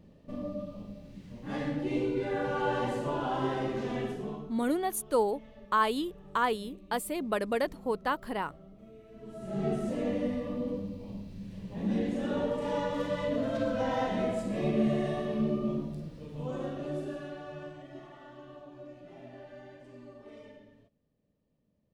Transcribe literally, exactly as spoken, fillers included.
म्हणूनच तो आई आई असे बडबडत होता खरा.